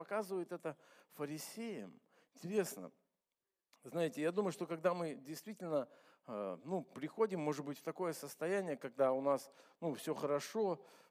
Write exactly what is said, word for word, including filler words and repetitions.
показывает это фарисеям. Интересно. Знаете, я думаю, что когда мы действительно ну, приходим, может быть, в такое состояние, когда у нас ну, все хорошо,